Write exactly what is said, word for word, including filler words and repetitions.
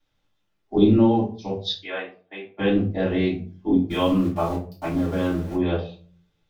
Gweinwr, Trotskiaid, Peipen, Gerrig, llwydion, Balch, Angeredd, Fwyell.